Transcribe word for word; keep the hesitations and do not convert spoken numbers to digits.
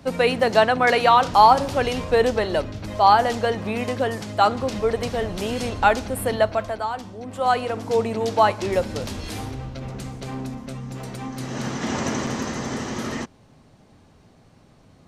பெய்த கனமழையால் ஆறுகளில் பெருவெள்ளம், பாலங்கள், வீடுகள், தங்கும் விடுதிகள் நீரில் அடித்து செல்லப்பட்டதால் மூன்றாயிரம் கோடி ரூபாய் இழப்பு.